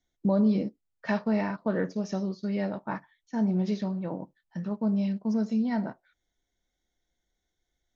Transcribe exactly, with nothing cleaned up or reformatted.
模拟开会啊，或者做小组作业的话，像你们这种有很多过年工作经验的，